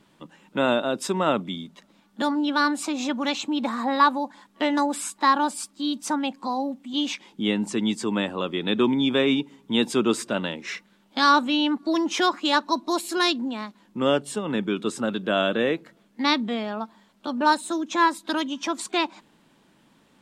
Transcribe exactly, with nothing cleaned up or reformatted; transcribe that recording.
No a co má být? Domnívám se, že budeš mít hlavu plnou starostí, co mi koupíš. Jen se nic o mé hlavě nedomnívej, něco dostaneš. Já vím, punčoch jako posledně. No a co, nebyl to snad dárek? Nebyl, to byla součást rodičovské